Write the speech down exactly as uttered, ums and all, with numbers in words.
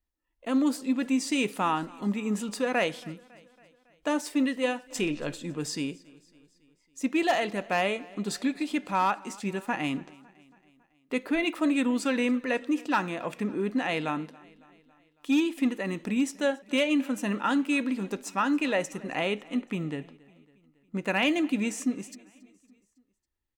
Er muss über die See fahren, um die Insel zu erreichen. Das, findet er, zählt als Übersee. Sibylla eilt herbei und das glückliche Paar ist wieder vereint. Der König von Jerusalem bleibt nicht lange auf dem öden Eiland. Guy findet einen Priester, der ihn von seinem angeblich unter Zwang geleisteten Eid entbindet. Mit reinem Gewissen ist